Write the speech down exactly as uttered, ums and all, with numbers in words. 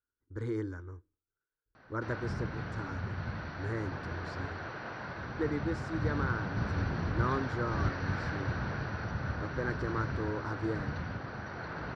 Brillano. Guarda queste puttane. Mentono, sì. Vedi questi diamanti. Non Johnny, sì. L'ho appena chiamato Javier.